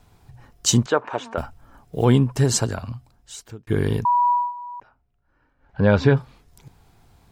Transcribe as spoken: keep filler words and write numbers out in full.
진짜 팟이다. 오인태 사장 스튜디오에. 안녕하세요.